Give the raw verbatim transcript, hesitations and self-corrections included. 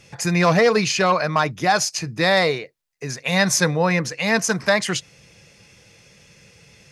It's the Neil Haley Show, and my guest today is Anson Williams. Anson, thanks for